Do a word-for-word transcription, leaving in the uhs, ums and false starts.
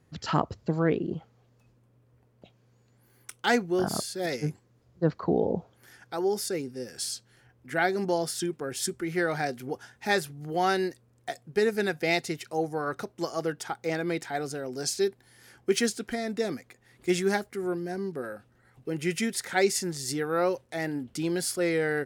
top three. I will uh, say, of cool. I will say this: Dragon Ball Super Superhero has has one bit of an advantage over a couple of other t- anime titles that are listed, which is the pandemic. Because you have to remember, when Jujutsu Kaisen Zero and Demon Slayer